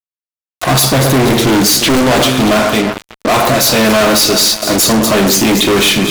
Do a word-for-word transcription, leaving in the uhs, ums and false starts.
Aspecting includes geological mapping, rock assay analysis, and sometimes the intuition